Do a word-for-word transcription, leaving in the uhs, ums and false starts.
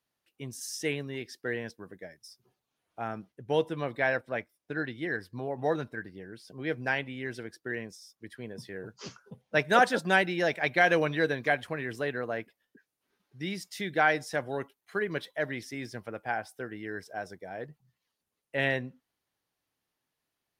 insanely experienced river guides. Um, both of them have guided for like thirty years, more more than thirty years. I mean, we have ninety years of experience between us here. Like not just ninety, like I guided one year, then guided twenty years later. Like these two guides have worked pretty much every season for the past thirty years as a guide. And